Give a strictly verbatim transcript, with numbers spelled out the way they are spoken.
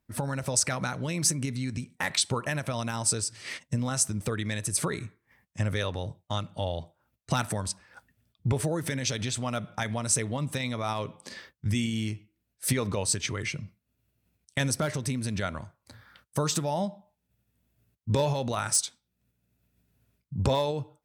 Former N F L scout Matt Williamson give you the expert N F L analysis in less than thirty minutes. It's free and available on all platforms. Before we finish, I just want to I want to say one thing about the field goal situation and the special teams in general. First of all, Boho blast. Bo